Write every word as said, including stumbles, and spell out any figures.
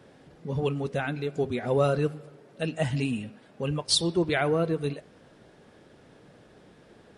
وهو المتعلق بعوارض الأهلية. والمقصود بعوارض الأهلية